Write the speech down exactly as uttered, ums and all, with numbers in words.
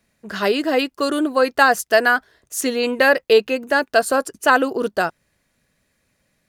घाई घाई करून वयता आसतना सिलिंडर एकएकदां तसोच चालू उरता.